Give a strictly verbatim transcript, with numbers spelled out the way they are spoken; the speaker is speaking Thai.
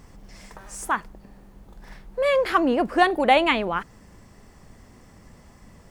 สัตว์แม่งทำอย่างนี้กับเพื่อนกูได้ไงวะ